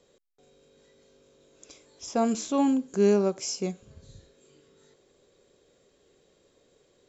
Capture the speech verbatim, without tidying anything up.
самсунг гэлакси